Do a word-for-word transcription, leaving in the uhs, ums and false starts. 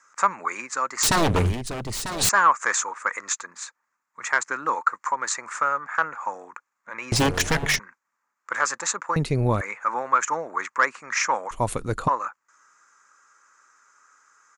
Some weeds are disabled. Sow thistle, for instance, which has the look of promising firm handhold and easy extraction, but has a disappointing way of almost always breaking short off at the collar.